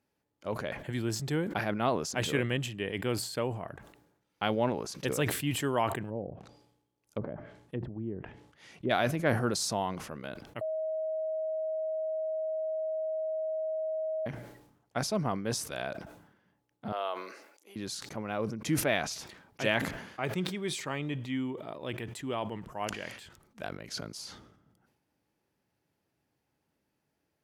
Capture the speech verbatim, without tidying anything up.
Okay. Have you listened to it? I have not listened I to it. I should have mentioned it. It goes so hard. I want to listen to it's it. It's like future rock and roll. Okay. It's weird. Yeah, I think I heard a song from it. Okay. I somehow missed that. Um, he just coming out with them too fast. Jack? I, th- I think he was trying to do uh, like a two-album project. That makes sense.